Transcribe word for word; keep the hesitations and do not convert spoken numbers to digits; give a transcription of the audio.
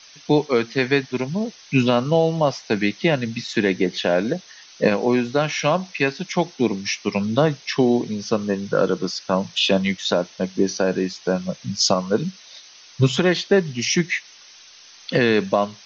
Bu ÖTV durumu düzenli olmaz tabii ki. Yani bir süre geçerli. E, o yüzden şu an piyasa çok durmuş durumda. Çoğu insanın elinde arabası kalmış. Yani yükseltmek vesaire isteyen insanların. Bu süreçte düşük e, band